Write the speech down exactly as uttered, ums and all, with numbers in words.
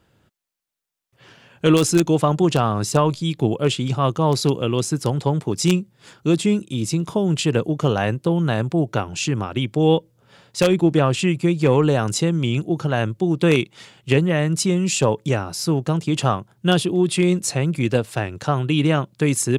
俄罗斯国防部长肖伊古二十一号告诉俄罗斯总统普京，俄军已经控制了乌克兰东南部港市马利波。肖伊古表示，约有两千名乌克兰部队仍然坚守亚速钢铁厂，那是乌军残余的反抗力量。对此，